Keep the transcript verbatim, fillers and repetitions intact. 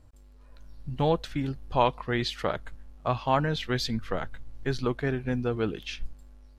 Northfield Park Race Track, a harness racing track, is located in the village.